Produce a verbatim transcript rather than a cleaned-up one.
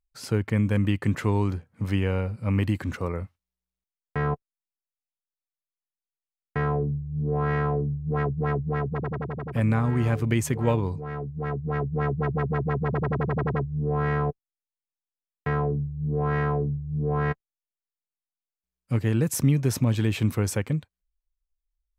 so it can then be controlled via a MIDI controller. And now we have a basic wobble. Okay, let's mute this modulation for a second.